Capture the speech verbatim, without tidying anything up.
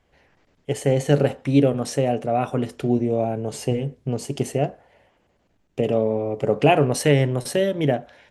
ese, ese respiro, no sé, al trabajo, al estudio, a no sé, no sé qué sea. Pero, pero claro, no sé, no sé, mira.